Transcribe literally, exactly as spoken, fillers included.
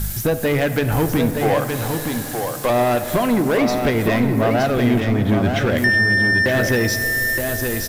that they had been hoping for. But phony race baiting, well, that'll usually do the trick. As a